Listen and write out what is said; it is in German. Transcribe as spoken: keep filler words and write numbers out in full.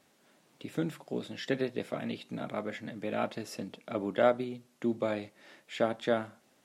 Die fünf großen Städte der Vereinigten Arabischen Emirate sind Abu Dhabi, Dubai, Schardscha,